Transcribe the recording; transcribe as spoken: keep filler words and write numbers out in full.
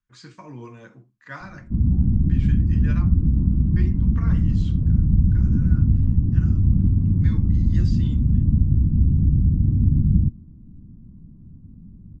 O que você falou, né, o cara, bicho, ele ele era feito pra isso, cara. O cara era era meu, e e assim